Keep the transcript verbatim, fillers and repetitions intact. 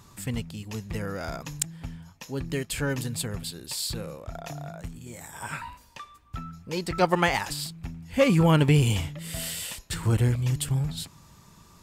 finicky with their uh, with their terms and services. So uh, yeah, need to cover my ass. Hey, you wanna be Twitter mutuals?